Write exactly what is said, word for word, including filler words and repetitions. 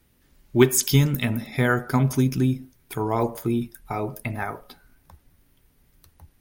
With skin and hair completely, thoroughly out and out.